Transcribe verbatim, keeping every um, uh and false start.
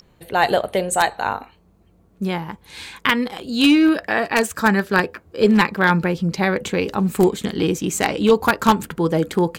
like little things like that. Yeah. And you, uh, as kind of like in that groundbreaking territory, unfortunately, as you say, you're quite comfortable though talking